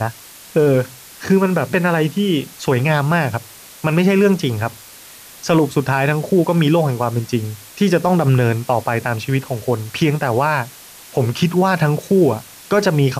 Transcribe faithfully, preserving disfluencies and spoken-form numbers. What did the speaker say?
นะเออคือมันแบบเป็นอะไรที่สวยงามมากครับมันไม่ใช่เรื่องจริงครับสรุปสุดท้ายทั้งคู่ก็มีโลกแห่งความเป็นจริงที่จะต้องดำเนินต่อไปตามชีวิตของคนเพียงแต่ว่าผมคิดว่าทั้งคู่อ่ะก็จะมี